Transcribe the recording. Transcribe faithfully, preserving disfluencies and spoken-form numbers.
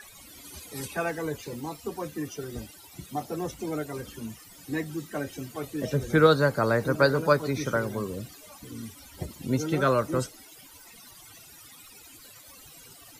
সেরা কালেকশন মাত্র পঁয়ত্রিশশো টাকা, মাত্র নষ্ট করা কালেকশন, মেঘদূত কালেকশন পঁয়ত্রিশশো। এটা ফিরোজা কালার, এটার প্রাইস পঁয়ত্রিশশো টাকা পড়বে। মিষ্টি কালারটা